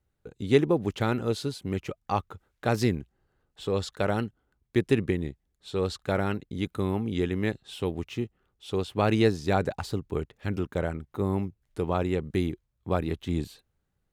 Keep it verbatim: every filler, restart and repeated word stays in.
ییٚلہِ بہٕ وٕچھان ٲسٕس مےٚ چھُ اکھ کزن سۄ ٲس کران پِتٕر بیٚنہِ سۄ ٲس کران یہِ کٲم ییٚلہِ مےٚ سۄ وٕچھِ سۄ ٲس واریاہ زیادٕ اَصٕل پٲٹھۍ ہینڈل کران کٲم تہٕ واریاہ بیٚیہِ واریاہ چیٖز۔